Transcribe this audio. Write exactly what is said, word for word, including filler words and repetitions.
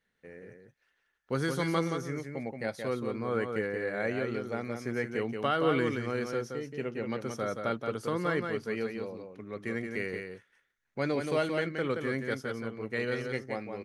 Pues sí, son más asesinos como que a sueldo, ¿no? De que a ellos les dan así de que un pago, le dicen, oye, ¿sabes qué? Quiero que mates a tal persona y pues ellos lo, pues lo tienen que... Bueno, usualmente lo tienen que hacer, ¿no? Porque hay veces que cuando